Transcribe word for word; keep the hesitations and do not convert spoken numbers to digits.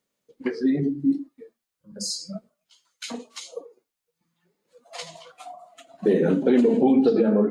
Esempi. Bene, al primo punto abbiamo